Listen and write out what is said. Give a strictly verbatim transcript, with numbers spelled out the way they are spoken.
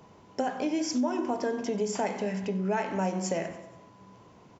but it is more important to decide to have the right mindset